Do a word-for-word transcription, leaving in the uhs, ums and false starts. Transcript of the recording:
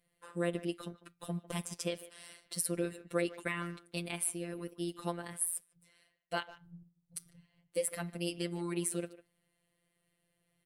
incredibly comp- competitive to sort of break ground in S E O with e-commerce. But this company, they've already sort of